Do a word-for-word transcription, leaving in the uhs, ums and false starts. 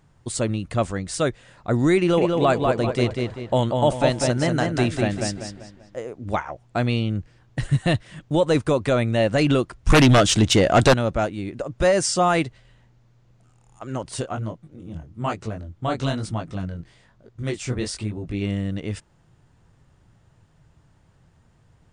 also need covering. So I really like, like what they did, did on, on offense, and then and that, that defense. defense. Uh, wow. I mean, what they've got going there, they look pretty much legit. I don't know about you. Bears side, I'm not, t- I'm not, you know, Mike Glennon. Mike Glennon's Mike Glennon. Mitch Trubisky will be in if